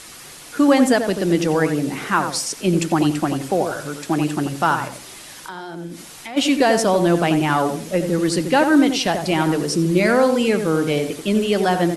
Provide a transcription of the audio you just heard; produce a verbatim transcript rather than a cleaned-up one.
who ends up with the majority in the House in twenty twenty-four or twenty twenty-five. Um, as you guys all know by now, uh, there was a government shutdown that was narrowly averted in the eleventh